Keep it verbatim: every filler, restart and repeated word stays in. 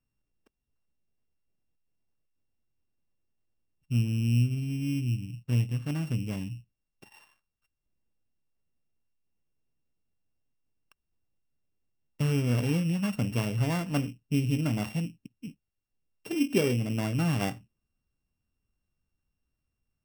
อืมเออก็ก็น่าสนใจเออเรื่องนี้น่าสนใจเพราะว่ามันมีหินออกมาแค่แค่นิดเดียวเองมันน้อยมากอะ